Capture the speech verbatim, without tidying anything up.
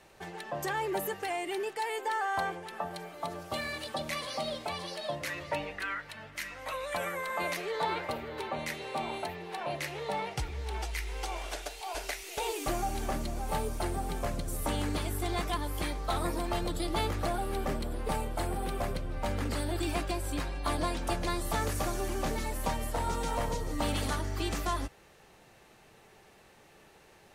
time से पैर नहीं करदा सीने से लगा के बाहों में मुझे ले लो, जल्दी है कैसी I like it nice and slow, मेरी हाथ बीट